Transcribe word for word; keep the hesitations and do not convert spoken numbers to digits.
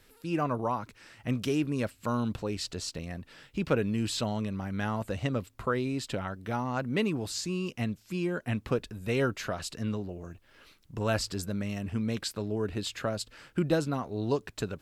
feet on a rock and gave me a firm place to stand. He put a new song in my mouth, a hymn of praise to our God. Many will see and fear and put their trust in the Lord. Blessed is the man who makes the Lord his trust, who does not look to the